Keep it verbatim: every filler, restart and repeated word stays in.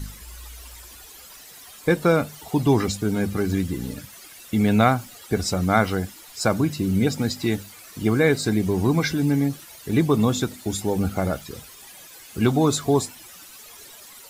Это художественное произведение. Имена, персонажи, события и местности являются либо вымышленными, либо носят условный характер. Любое сходство